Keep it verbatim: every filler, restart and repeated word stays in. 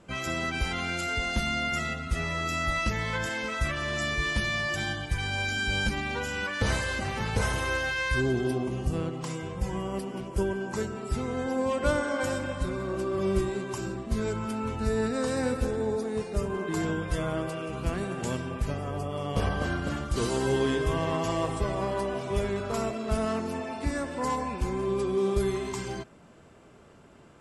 Hồn hân hoan tôn vinh Chúa đã lên trời, nhân thế vui tâu điều nhạc khái hoàn ca. Rồi hòa xong gây tan nát kiếp con người.